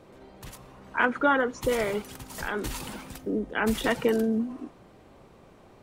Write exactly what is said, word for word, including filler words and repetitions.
I've gone upstairs. I'm, I'm checking